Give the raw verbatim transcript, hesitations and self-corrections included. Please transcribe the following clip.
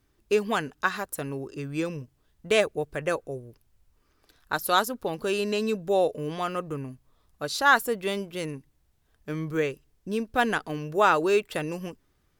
ehuan ahata no ewia mu dɛ wɔpɛ dɛ ɔwo. Asoaso pɔnkɔ yi n'ani bɔɔ nhoma no do no, ɔhyɛɛ ase dwendwen mbrɛ nyimpa na mboa a woetwa no ho